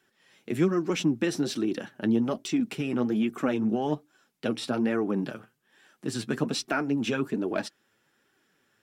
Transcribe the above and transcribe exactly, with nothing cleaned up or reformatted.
If you're a Russian business leader and you're not too keen on the Ukraine war, don't stand near a window. This has become a standing joke in the West.